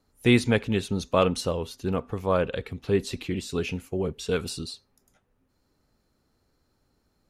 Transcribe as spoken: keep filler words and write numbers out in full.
These mechanisms by themselves do not provide a complete security solution for web services.